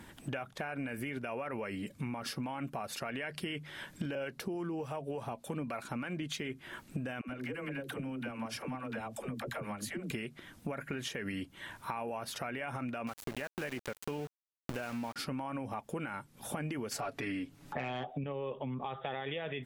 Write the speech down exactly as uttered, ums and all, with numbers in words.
ډاکټر نذیر داور وایي ماشومان په استرالیا کې له ټولو هغو حقوقو برخمن دي چې د ملګرو ملتونو د ماشومانو د حقوقو په کنوانسیون کې ورکړل شوی او استرالیا هم د مسؤلیت لري ترڅو د ماشومانو حقوقونه خوندي وساتي. نو استرالیا د